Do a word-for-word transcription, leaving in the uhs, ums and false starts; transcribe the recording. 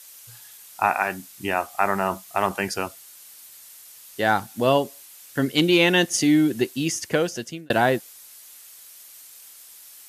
I, I yeah, I don't know. I don't think so. Yeah, well, from Indiana to the East Coast, a team that I